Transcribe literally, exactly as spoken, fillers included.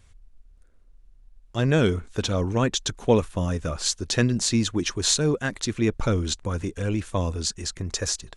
I know that our right to qualify thus the tendencies which were so actively opposed by the early fathers is contested.